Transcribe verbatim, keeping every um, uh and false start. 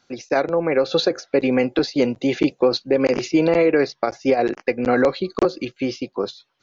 realizar numerosos experimentos científicos de medicina aeroespacial, tecnológicos y físicos.